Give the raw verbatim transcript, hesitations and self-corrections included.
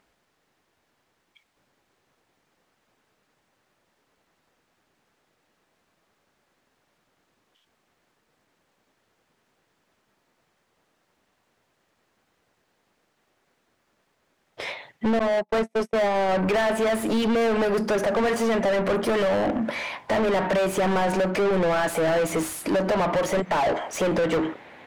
No, pues, o sea, gracias y me, me gustó esta conversación también porque uno también aprecia más lo que uno hace, a veces lo toma por sentado, siento yo.